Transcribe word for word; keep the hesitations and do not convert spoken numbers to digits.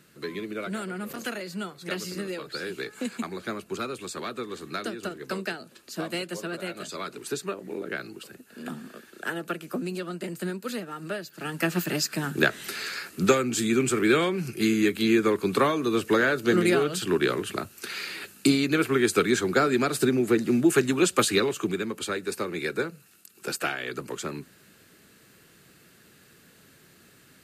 Bé, jo no, no, no, no em falta res, no, gràcies a Déu. Eh? Bé, amb les cames posades, les sabates, les sandàlies... Tot, tot, com cal, sabateta, sabateta. No, sabata. Vostè semblava molt elegant, vostè. No, ara perquè quan vingui el bon temps també em posé bambes, però encara fa fresca. Ja, doncs, i d'un servidor, i aquí del control, de desplegats, benvinguts, l'Oriol, esclar. I anem a explicar històries, com cada dimarts tenim un bufet lliure especial, els convidem a passar i tastar una miqueta. Tastar, eh? Tampoc se'n...